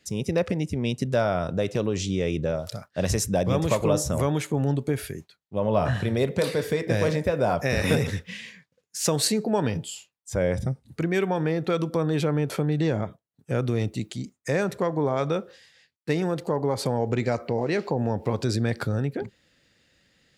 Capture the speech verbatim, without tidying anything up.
Ciente, independentemente da, da etiologia e da, tá. da necessidade vamos de anticoagulação. Pro, vamos para o mundo perfeito. Vamos lá. Primeiro pelo perfeito, depois é, a gente adapta. É. São cinco momentos. Certo. O primeiro momento é do planejamento familiar. É a doente que é anticoagulada, tem uma anticoagulação obrigatória, como uma prótese mecânica,